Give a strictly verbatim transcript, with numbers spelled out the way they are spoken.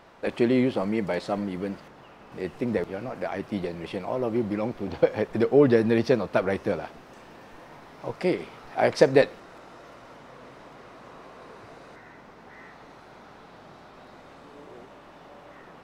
actually used on me by some even, they think that you're not the I T generation. All of you belong to the, the old generation of typewriter lah. Okay, I accept that.